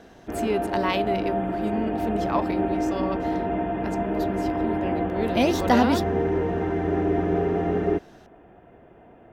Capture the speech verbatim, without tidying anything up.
Ich ziehe jetzt alleine irgendwo hin, finde ich auch irgendwie so, also muss man sich auch irgendwie gewöhnen. Echt? Oder? Da habe ich